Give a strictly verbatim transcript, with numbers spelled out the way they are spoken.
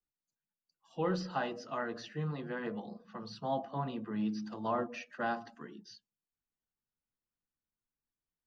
Horse heights are extremely variable, from small pony breeds to large draft breeds.